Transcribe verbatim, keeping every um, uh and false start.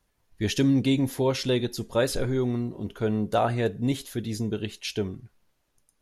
Wir stimmen gegen Vorschläge zu Preiserhöhungen und können daher nicht für diesen Bericht stimmen.